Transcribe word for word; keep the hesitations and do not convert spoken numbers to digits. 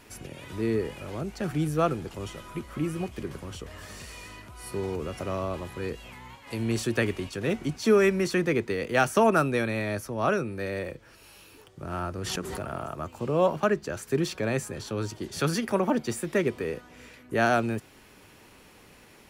ですね。でワンチャンフリーズはあるんで、この人はフリ、フリーズ持ってるんでこの人。そうだから、まあ、これ延命しといてあげて、一応ね一応延命しといてあげて、いやそうなんだよね、そうあるんで、まあどうしよっかな。まあこのファルチャー捨てるしかないですね、正直正直このファルチャー捨ててあげて、いやーね